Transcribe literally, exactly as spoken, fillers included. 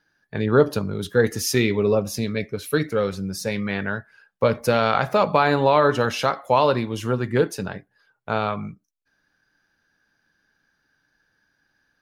and he ripped them. It was great to see. Would have loved to see him make those free throws in the same manner. But uh, I thought by and large our shot quality was really good tonight. Um,